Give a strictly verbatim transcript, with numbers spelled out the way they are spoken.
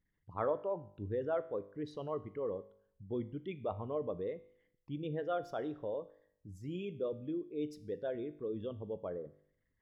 ভাৰতক দুহেজাৰ পঁয়ত্ৰিছ চনৰ ভিতৰত বৈদ্যুতিক বাহনৰ বাবে তিনি হাজাৰ চাৰিশ জি ডব্লিউ এইচ বেটাৰীৰ প্ৰয়োজন হ'ব পাৰে।